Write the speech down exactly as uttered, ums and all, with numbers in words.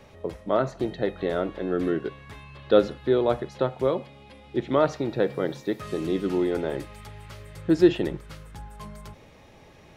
of masking tape down and remove it. Does it feel like it stuck well? If your masking tape won't stick, then neither will your name. Positioning.